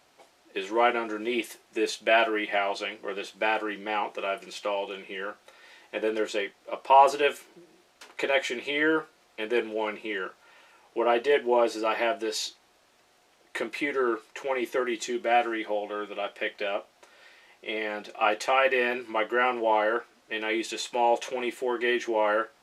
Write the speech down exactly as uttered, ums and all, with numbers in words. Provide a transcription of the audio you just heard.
is right underneath this battery housing, or this battery mount that I've installed in here. And then there's a, a positive connection here, and then one here. What I did was is I have this computer twenty thirty-two battery holder that I picked up, and I tied in my ground wire, and I used a small twenty-four gauge wire